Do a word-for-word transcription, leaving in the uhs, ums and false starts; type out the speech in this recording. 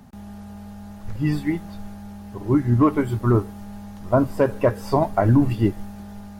dix-huit rue du Lotus Bleu, vingt-sept, quatre cents à Louviers